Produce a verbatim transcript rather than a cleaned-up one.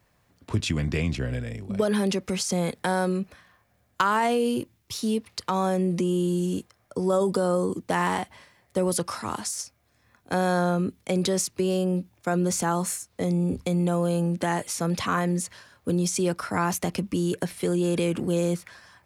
put you in danger in any way? one hundred percent. Um, I peeped on the logo that there was a cross. Um, and just being from the South and, and knowing that sometimes when you see a cross that could be affiliated with